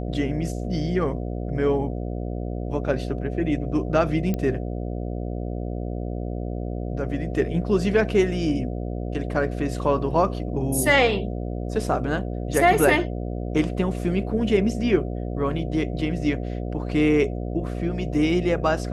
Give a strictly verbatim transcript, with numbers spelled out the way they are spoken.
James Dio, meu vocalista preferido do, da vida inteira. Da vida inteira. Inclusive aquele aquele cara que fez Escola do Rock, o... Sei. Você sabe, né? Jack sei, Black. Sei. Ele tem um filme com o James Dio, Ronnie D- James Dio, porque o filme dele é basicamente